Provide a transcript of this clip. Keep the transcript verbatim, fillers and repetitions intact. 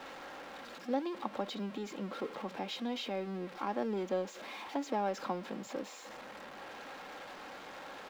Learning opportunities include professional sharing with other leaders as well as conferences.